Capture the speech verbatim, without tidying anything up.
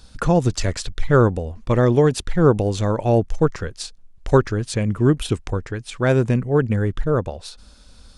call the text a parable, but our Lord's parables are all portraits, portraits and groups of portraits rather than ordinary parables.